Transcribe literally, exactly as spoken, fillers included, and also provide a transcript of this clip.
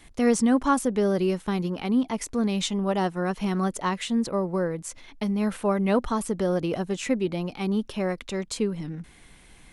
There is no possibility of finding any explanation whatever of Hamlet's actions or words, and therefore no possibility of attributing any character to him.